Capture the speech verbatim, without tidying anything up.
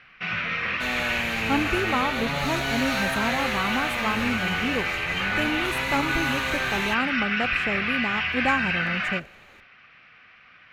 હમ્પીમાં વિઠ્ઠલ અને હજારા રામાસ્વામી મંદિરો તેમની સ્તંભયુક્ત કલ્યાણ મંડપ શૈલીના ઉદાહરણો છે.